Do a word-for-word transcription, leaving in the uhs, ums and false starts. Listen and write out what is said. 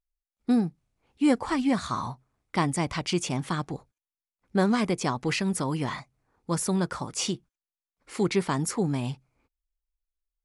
嗯，越快越好，赶在他之前发布。门外的脚步声走远，我松了口气。傅之凡蹙眉：